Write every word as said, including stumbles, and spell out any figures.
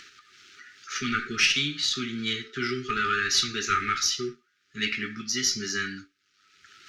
Funakoshi soulignait toujours la relation des arts martiaux avec le bouddhisme zen.